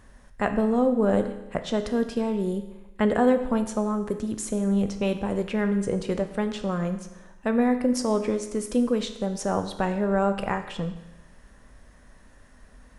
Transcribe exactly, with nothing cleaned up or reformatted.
At Belleau Wood, at Château-Thierry, and other points along the deep salient made by the Germans into the French lines, American soldiers distinguished themselves by heroic action.